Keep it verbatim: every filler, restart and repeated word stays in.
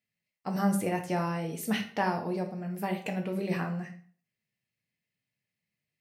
Om han ser att jag är i smärta och jobbar med verkarna, då vill ju han